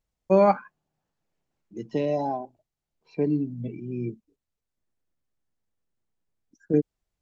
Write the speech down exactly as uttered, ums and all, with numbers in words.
روح بتاع فيلم ايه؟